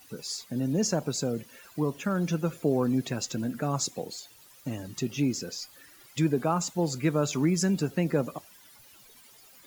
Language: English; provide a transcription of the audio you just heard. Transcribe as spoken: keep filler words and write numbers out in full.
And in this episode, we'll turn to the four New Testament Gospels and to Jesus. Do the Gospels give us reason to think of